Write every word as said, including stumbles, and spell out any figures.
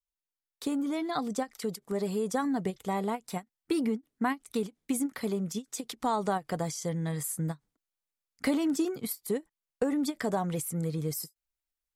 Kendilerini alacak çocukları heyecanla beklerlerken bir gün Mert gelip bizim kalemciyi çekip aldı arkadaşlarının arasında. Kalemciğin üstü örümcek adam resimleriyle süslü.